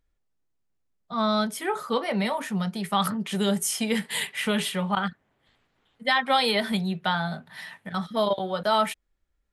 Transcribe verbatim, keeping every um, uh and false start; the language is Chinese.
嗯，其实河北没有什么地方值得去，说实话，石家庄也很一般。然后我倒是。